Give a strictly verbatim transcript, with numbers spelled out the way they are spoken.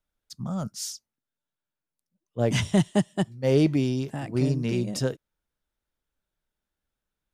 months. Like maybe we need to